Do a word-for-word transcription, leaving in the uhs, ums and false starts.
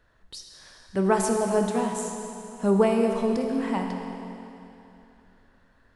The rustle of her dress, her way of holding her head.